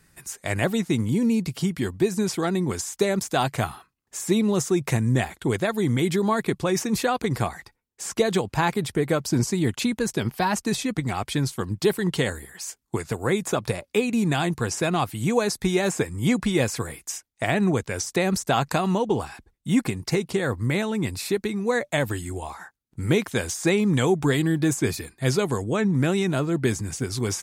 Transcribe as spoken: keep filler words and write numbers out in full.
and everything you need to keep your business running with Stamps dot com. Seamlessly connect with every major marketplace and shopping cart. Schedule package pickups and see your cheapest and fastest shipping options from different carriers, with rates up to eighty-nine percent off U S P S and U P S rates. And with the Stamps dot com mobile app, you can take care of mailing and shipping wherever you are. Make the same no-brainer decision as over one million other businesses with